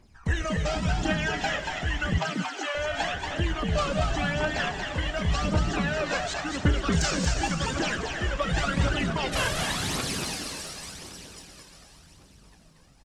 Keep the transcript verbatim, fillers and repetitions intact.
Peanut butter jelly, peanut butter jelly, peanut butter jelly, peanut butter jelly, peanut butter jelly, peanut butter jelly, peanut butter jelly, peanut butter jelly.